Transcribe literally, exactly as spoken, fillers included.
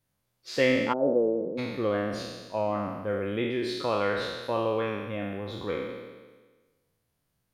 Saint Ivor's influence on the religious scholars following him was great.